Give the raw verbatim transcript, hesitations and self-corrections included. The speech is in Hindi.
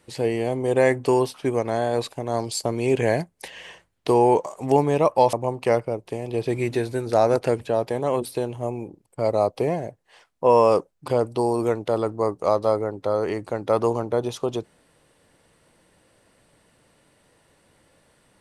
सही है। मेरा एक दोस्त भी बना है, उसका नाम समीर है। तो वो मेरा ऑफ, अब हम क्या करते हैं, जैसे कि जिस दिन ज़्यादा थक जाते हैं ना, उस दिन हम घर आते हैं और घर दो घंटा, लगभग आधा घंटा, एक घंटा, दो घंटा, जिसको